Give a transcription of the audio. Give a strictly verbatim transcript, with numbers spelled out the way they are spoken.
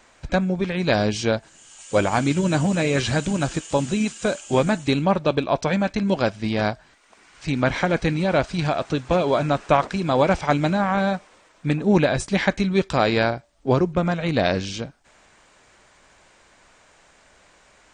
يهتم بالعلاج، والعاملون هنا يجهدون في التنظيف ومد المرضى بالأطعمة المغذية، في مرحلة يرى فيها أطباء أن التعقيم ورفع المناعة من أولى أسلحة الوقاية وربما العلاج.